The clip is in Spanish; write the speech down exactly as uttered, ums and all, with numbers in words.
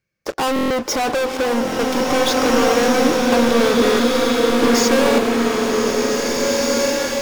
Han luchado frente a equipos como Renault, Alfa Romeo, Peugeot